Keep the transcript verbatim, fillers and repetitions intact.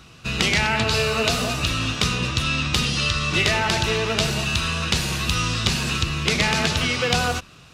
You gotta live it up. You gotta give it up. You gotta keep it up.